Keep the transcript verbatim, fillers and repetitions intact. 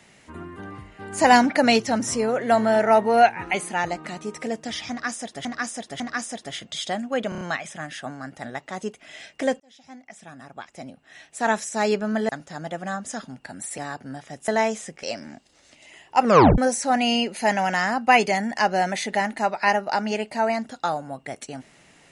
سلام كما يتمسيو لوم ربع عسرة لكاتيت كلتا شحن عسرة عسرة عسرة شدشتن ويدم مع عسران شومانتن لكاتيت كلتا شحن عسران أربعة تنيو صرف صايب من لمتا مدبنا مساهم كم سياب مفتزلاي سكيم أبنو مصوني فنونا بايدن أبا مشيغان كاب عرب أمريكاويان تقاومو قتيم